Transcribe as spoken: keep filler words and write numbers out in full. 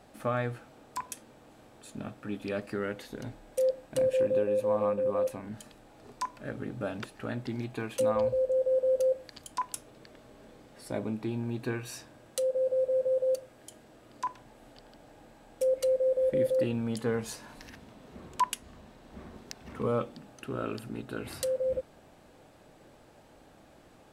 five. It's not pretty accurate. So actually there is one hundred watts on every band. twenty meters now. seventeen meters. fifteen meters. twelve, twelve meters.